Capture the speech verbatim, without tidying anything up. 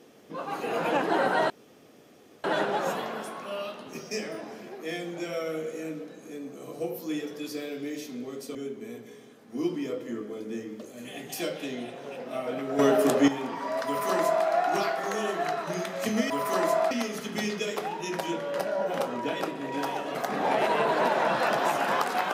and, uh, and, and hopefully if this animation works so good, man, we'll be up here one day accepting uh, an award for being the first rock comedian, the first comedians to be indicted into, indicted into